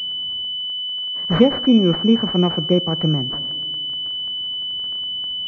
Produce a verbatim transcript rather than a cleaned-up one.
zestien uur vliegen vanaf het departement.